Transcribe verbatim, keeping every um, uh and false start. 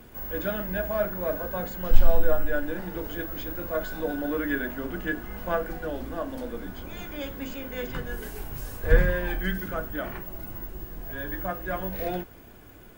E canım ne farkı var? Ha Taksim'e Çağlayan diyenlerin bin dokuz yüz yetmiş yedi'de Taksim'de olmaları gerekiyordu ki farkın ne olduğunu anlamaları için. Neydi yetmiş yedi'de yaşadınız? Ee, büyük bir katliam. Ee, bir katliamın ol